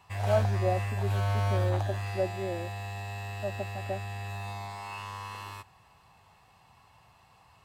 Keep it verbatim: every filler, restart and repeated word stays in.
Là, je vais appuyer des trucs, euh, comme tu l'as dit, euh, dans certains cas.